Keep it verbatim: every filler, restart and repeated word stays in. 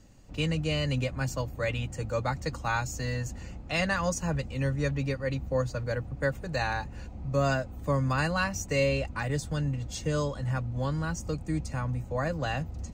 in again and get myself ready to go back to classes. And I also have an interview I have to get ready for, so I've got to prepare for that. But for my last day, I just wanted to chill and have one last look through town before I left.